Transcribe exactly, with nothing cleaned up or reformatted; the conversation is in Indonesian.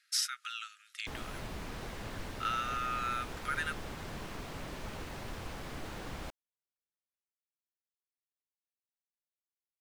sebelum tidur. Uh, gimana, Nap?